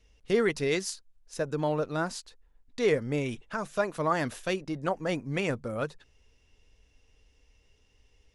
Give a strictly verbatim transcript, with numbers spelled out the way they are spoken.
"Here it is," said the Mole at last. "Dear me, how thankful I am fate did not make me a bird."